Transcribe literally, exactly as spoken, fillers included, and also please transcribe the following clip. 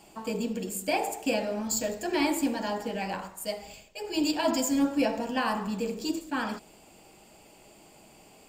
di Bliss Test che avevano scelto me insieme ad altre ragazze, e quindi oggi sono qui a parlarvi del kit funnel